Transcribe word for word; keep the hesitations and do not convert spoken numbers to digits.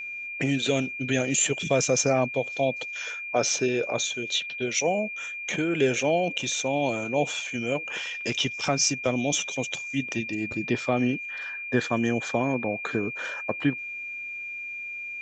une zone, ou bien une surface assez importante à, ces- à ce type de gens que les gens qui sont euh, non-fumeurs et qui principalement se construisent des, des, des, des familles, des familles enfin. Donc, euh, la plus